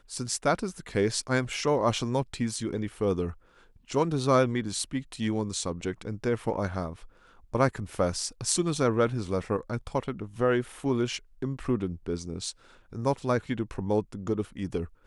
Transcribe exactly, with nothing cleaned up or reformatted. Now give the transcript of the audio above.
Since that is the case, I am sure I shall not tease you any further. John desired me to speak to you on the subject, and therefore I have. But I confess, as soon as I read his letter, I thought it a very foolish, imprudent business, and not likely to promote the good of either.